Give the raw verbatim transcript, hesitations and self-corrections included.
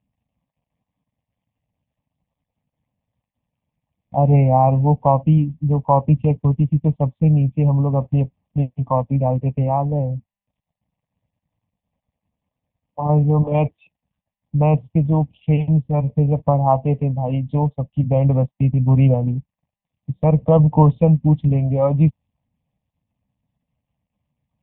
अरे यार वो कॉपी, जो कॉपी चेक होती थी तो सबसे नीचे हम लोग अपनी अपनी कॉपी डालते थे, याद है? और जो मैथ्स मैथ्स के जो खेम सर थे जब पढ़ाते थे भाई, जो सबकी बैंड बजती थी बुरी वाली, सर कब क्वेश्चन पूछ लेंगे। और जिस